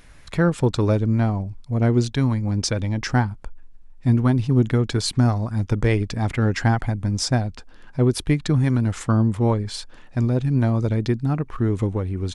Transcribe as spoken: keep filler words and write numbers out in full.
I was careful to let him know what I was doing when setting a trap, and when he would go to smell at the bait after a trap had been set, I would speak to him in a firm voice and let him know that I did not approve of what he was